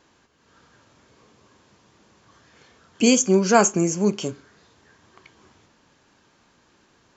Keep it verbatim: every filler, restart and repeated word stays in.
песни ужасные звуки